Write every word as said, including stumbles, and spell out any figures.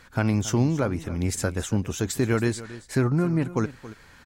Han In-sung, la viceministra de Asuntos Exteriores, se reunió el miércoles